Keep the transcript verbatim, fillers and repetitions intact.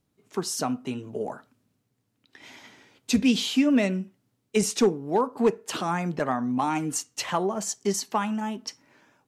for something more. To be human is to work with time that our minds tell us is finite,